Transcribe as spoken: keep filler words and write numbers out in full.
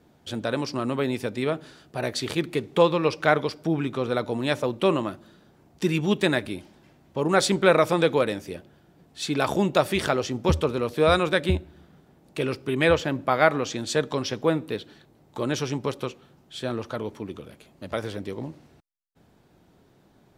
Presentaremos una nueva iniciativa para exigir que todos los cargos públicos de la comunidad autónoma tributen aquí, por una simple razón de coherencia. Si la Junta fija los impuestos de los ciudadanos de aquí, que los primeros en pagarlos y en ser consecuentes con esos impuestos sean los cargos públicos de aquí. Me parece sentido común.